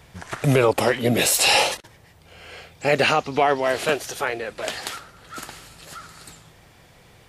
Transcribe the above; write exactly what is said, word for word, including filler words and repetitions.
The middle part you missed. I had to hop a barbed wire fence to find it, but